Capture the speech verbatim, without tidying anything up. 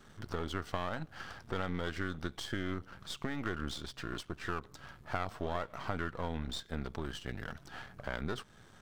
those are fine. Then I measured the two screen grid resistors, which are half watt, one hundred ohms in the Blues Junior. And this